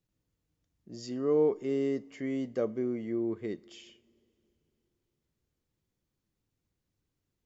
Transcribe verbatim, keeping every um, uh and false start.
zero A three W U H